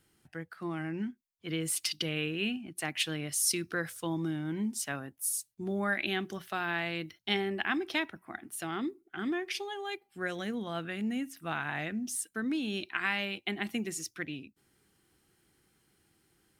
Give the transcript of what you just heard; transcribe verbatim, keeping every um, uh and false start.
Capricorn. It is today. It's actually a super full moon, so it's more amplified. And I'm a Capricorn, so I'm I'm actually like really loving these vibes. For me, I and I think this is pretty